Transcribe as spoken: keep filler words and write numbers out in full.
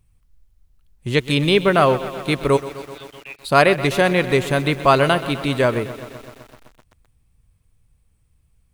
ਯਕੀਨੀ ਬਣਾਓ ਕਿ ਪ੍ਰੋਗਰਾਮ ਦੇ ਸਾਰੇ ਦਿਸ਼ਾ ਨਿਰਦੇਸ਼ਾਂ ਦੀ ਪਾਲਣਾ ਕੀਤੀ ਜਾਵੇ।